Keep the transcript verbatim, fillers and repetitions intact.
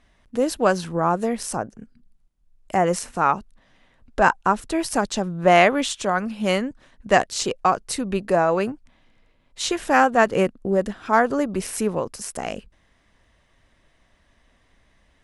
This was rather sudden, Alice thought, but after such a very strong hint that she ought to be going, she felt that it would hardly be civil to stay.